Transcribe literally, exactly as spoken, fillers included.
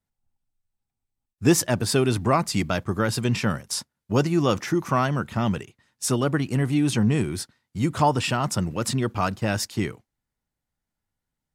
This episode is brought to you by Progressive Insurance. Whether you love true crime or comedy, celebrity interviews or news, you call the shots on what's in your podcast queue.